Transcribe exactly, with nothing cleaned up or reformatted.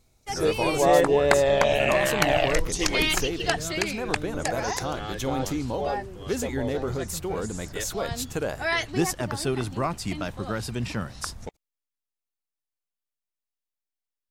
Savant Sports, an awesome network and great savings. There's never been a better time to join T-Mobile. Visit your neighborhood store to make the switch today. This episode is brought to you by Progressive Insurance.